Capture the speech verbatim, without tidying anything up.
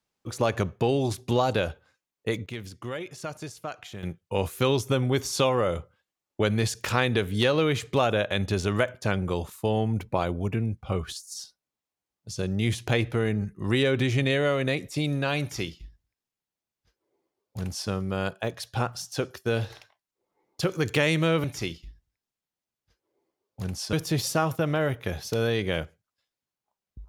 Looks like a bull's bladder. It gives great satisfaction or fills them with sorrow when this kind of yellowish bladder enters a rectangle formed by wooden posts. It's a newspaper in Rio de Janeiro in eighteen ninety, when some uh, expats took the took the game over tea. When so to South America. So there you go.